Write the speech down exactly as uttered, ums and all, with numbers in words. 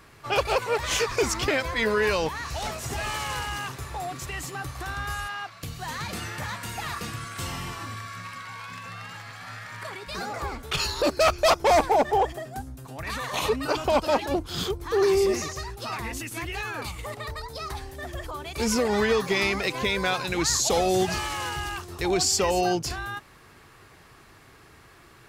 This can't be real. Oh, please. This is a real game. It came out and it was sold. It was sold.